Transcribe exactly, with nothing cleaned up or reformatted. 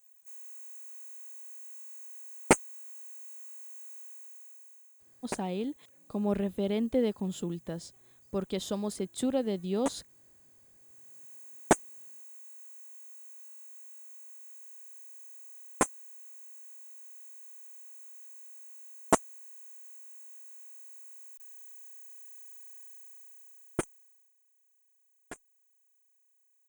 A Él como referente de consultas, porque somos hechura de Dios.